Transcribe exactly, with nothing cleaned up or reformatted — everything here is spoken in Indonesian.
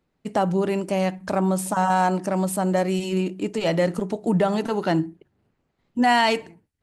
Ditaburin kayak kremesan, kremesan dari itu ya, dari kerupuk udang itu bukan? Nah, it-